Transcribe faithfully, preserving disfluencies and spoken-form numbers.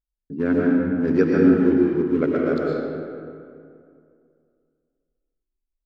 Ya inmediatamente surgió la catarsis.